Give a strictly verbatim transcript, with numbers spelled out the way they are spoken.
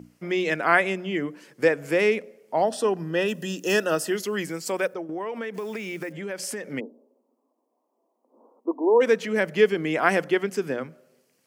me and I in you, that they also may be in us. Here's the reason, so that the world may believe that you have sent me. The glory that you have given me, I have given to them,